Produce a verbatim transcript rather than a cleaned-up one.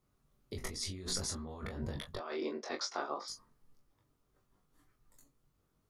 It is used as a mordant and dye in textiles.